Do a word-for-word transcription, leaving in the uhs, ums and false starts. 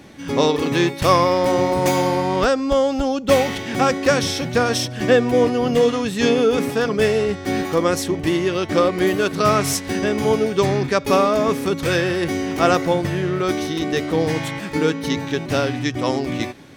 hors du temps. Aimons-nous donc à cache-cache, aimons-nous nos douze yeux fermés, comme un soupir, comme une trace, aimons-nous donc à pas feutrer, à la pendule qui décompte le tic-tac du temps qui